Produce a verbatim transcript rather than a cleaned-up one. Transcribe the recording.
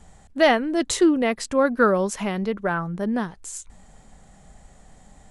Then the two next-door girls handed round the nuts.